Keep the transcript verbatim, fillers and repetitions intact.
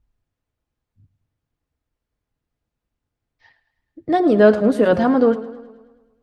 那你的同学他们都